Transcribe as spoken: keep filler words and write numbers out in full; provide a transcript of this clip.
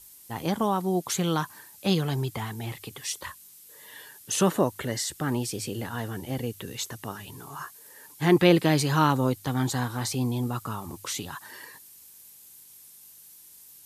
Eroavuuksilla ei ole mitään merkitystä. Sofokles panisi sille aivan erityistä painoa. Hän pelkäisi haavoittavansa Racinin vakaumuksia.